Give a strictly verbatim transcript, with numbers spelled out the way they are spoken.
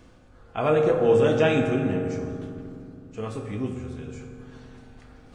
اولا که اوضاع جنگ اینطوری نمیشد، چون اصلا پیروز میشد زیاده شد.